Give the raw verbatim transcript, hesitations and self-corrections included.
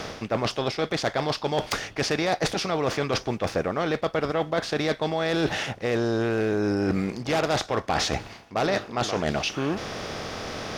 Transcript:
juntamos todo su E P A y sacamos como que sería, esto es una evolución dos punto cero, ¿no? El E P A per dropback sería como el, el yardas por pase, ¿vale? Más vale. o menos. ¿Mm?